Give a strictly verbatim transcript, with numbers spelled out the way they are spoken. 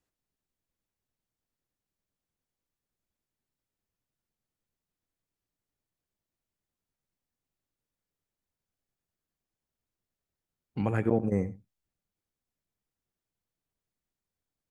امال هجيبه منين؟